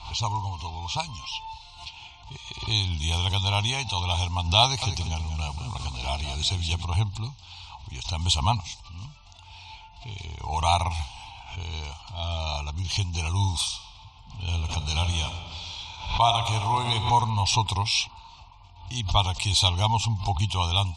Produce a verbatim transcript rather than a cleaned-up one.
Les hablo como todos los años. El Día de la Candelaria y todas las hermandades que tengan una, bueno, la Candelaria de Sevilla, por ejemplo, hoy está en besamanos, ¿no? Eh, orar eh, a la Virgen de la Luz, a la Candelaria, para que ruegue por nosotros y para que salgamos un poquito adelante.